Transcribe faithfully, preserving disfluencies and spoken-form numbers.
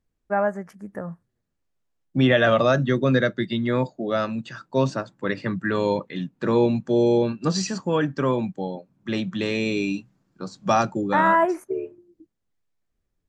jugabas de chiquito? Mira, la verdad, yo cuando era pequeño jugaba muchas cosas, por ejemplo, el trompo, no sé si has jugado el trompo, Play Play, los Ay, Bakugans. sí.